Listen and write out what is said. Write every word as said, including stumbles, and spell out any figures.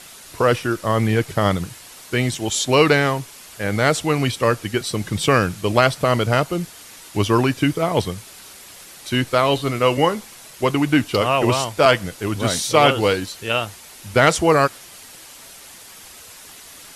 pressure on the economy. Things will slow down, and that's when we start to get some concern. The last time it happened was early two thousand. two thousand one, what did we do, Chuck? Oh, it was wow. stagnant. It was just right. sideways. Was. Yeah. That's what our